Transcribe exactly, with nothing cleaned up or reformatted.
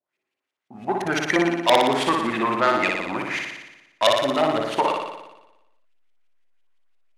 Bu köşkün avlusu billurdan yapılmış, altından da su